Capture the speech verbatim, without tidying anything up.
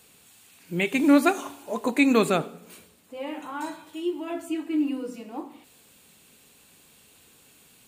Making dosa or cooking dosa? There are three words you can use, you know.